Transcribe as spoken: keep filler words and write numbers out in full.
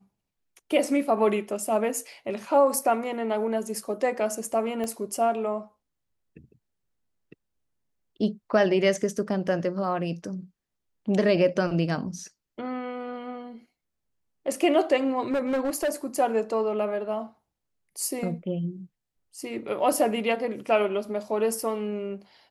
que es mi favorito, ¿sabes? El house también en algunas discotecas, está bien escucharlo. ¿Y cuál dirías que es tu cantante favorito? De reggaetón, digamos. Mm, es que no tengo, me, me gusta escuchar de todo, la verdad. Sí, Ok. sí, o sea, diría que, claro, los mejores son